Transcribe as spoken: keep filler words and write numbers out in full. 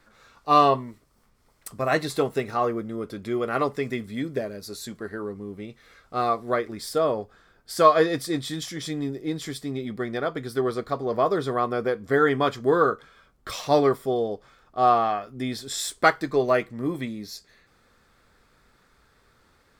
Um, but I just don't think Hollywood knew what to do, and I don't think they viewed that as a superhero movie, uh, rightly so. So it's it's interesting interesting that you bring that up, because there was a couple of others around there that very much were colorful, uh, these spectacle-like movies.